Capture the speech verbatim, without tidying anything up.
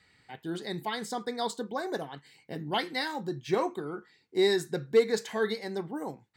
actors and find something else to blame it on. And right now, the Joker is the biggest target in the room.